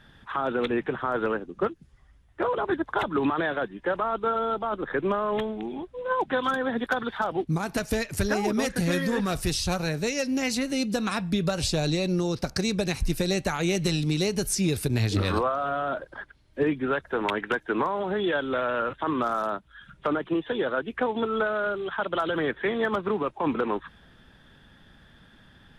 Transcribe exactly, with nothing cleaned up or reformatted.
حاجه ولا ياكل حاجه واحد وكل ولا بغيت تقابلوا معناها غادي بعد بعد الخدمه وكمان واحد يقابل اصحابه. معناتها في, في الايامات هذوما في الشهر هذايا النهج هذا يبدا معبي برشا لانه تقريبا احتفالات اعياد الميلاد تصير في النهج هذا. اكزاكتومون اكزاكتومون هي فما فما كنيسيه غادي من الحرب العالميه الثانيه مضروبه بقنبله موجوده.